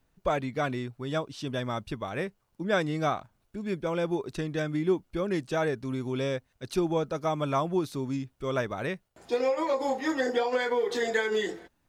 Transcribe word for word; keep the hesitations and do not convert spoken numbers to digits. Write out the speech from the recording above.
ပါတီကနေဝင်ရောက်ရှင်ပြိုင်မှာဖြစ်ပါတယ်။ဦးမြငင်းကပြုပြင်ပြောင်းလဲဖို့အချိန်တန်ပြီလို့ပြောနေကြတဲ့သူတွေကိုလည်းအချို့ပေါ်တက္ကမလောင်းဖို့ဆိုပြီးပြောလိုက်ပါတယ်။ကျွန်တော်တို့အခုပြုပြင်ပြောင်းလဲဖို့အချိန်တန်ပြီ